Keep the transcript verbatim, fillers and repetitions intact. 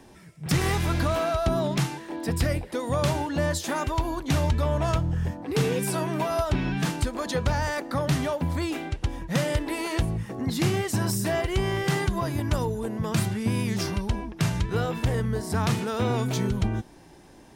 Difficult to take the road less traveled. You're gonna need someone to put you back on your feet. And if Jesus said it, well, you know it must be true. Love him as I've loved you.